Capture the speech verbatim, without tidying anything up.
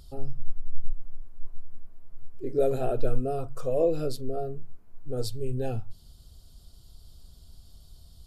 בגלל האדמה כל הזמן מזמינה.